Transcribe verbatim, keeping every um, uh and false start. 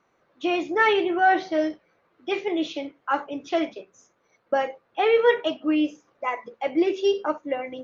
There is no universal definition of intelligence, but everyone agrees that the ability of learning